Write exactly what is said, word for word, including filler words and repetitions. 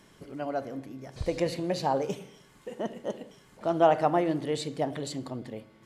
Una oracioncilla. ¿Te crees que me sale? Cuando a la cama yo entré, siete ángeles encontré.